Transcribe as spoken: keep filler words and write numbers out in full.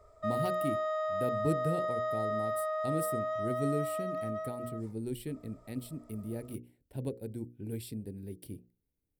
ꯃꯍꯥꯛꯀꯤ ꯗ Buddha or Carl marks ꯑꯃꯁꯨꯡ revolution and counter revolution in ancient ꯏꯟꯗꯤꯌꯥꯒꯤ ꯊꯕꯛ ꯑꯗꯨ ꯂꯣꯏꯁꯤꯟꯗꯅ ꯂꯩꯈꯤ꯫